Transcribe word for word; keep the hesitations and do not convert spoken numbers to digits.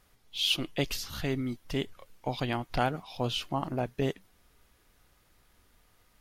Son extrémité orientale rejoint la baie